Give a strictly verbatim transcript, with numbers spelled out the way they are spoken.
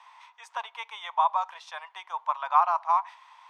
इस तरीके के ये बाबा क्रिश्चियनिटी के ऊपर लगा रहा था